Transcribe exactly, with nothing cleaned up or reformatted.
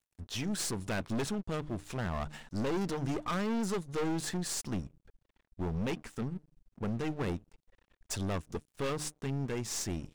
juice of that little purple flower laid on the eyes of those who sleep will make them, when they wake, to love the first thing they see.